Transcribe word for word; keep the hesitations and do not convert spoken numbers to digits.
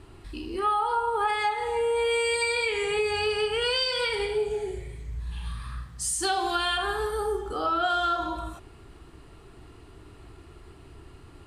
your way, so I'll go.